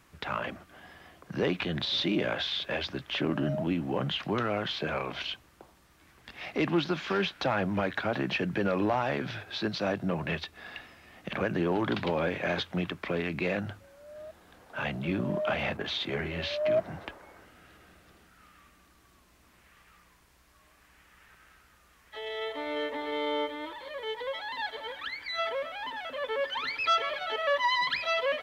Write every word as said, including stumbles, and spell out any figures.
time, they can see us as the children we once were ourselves. It was the first time my cottage had been alive since I'd known it. And when the older boy asked me to play again, I knew I had a serious student.